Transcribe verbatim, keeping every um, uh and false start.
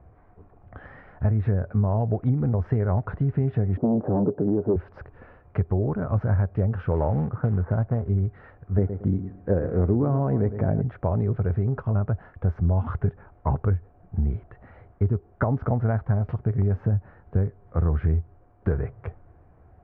Er ist ein Mann, der immer noch sehr aktiv ist. Er ist neunzehnhundertdreiundfünfzig geboren. Also er hätte eigentlich schon lange können sagen, ich möchte äh, Ruhe haben, ich möchte gerne in Spanien auf einer Finca leben. Das macht er aber nicht. Ich begrüße ganz, ganz recht herzlich begrüßen den Roger Devecq.